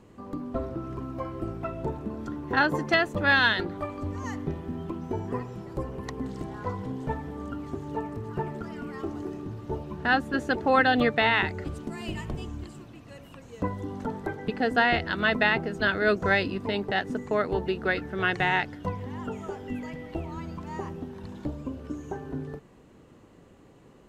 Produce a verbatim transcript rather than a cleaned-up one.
How's the test run? How's the support on your back? It's great. I think this would be good for you. Because I, my back is not real great. You think that support will be great for my back? Yeah, it's like reclining back.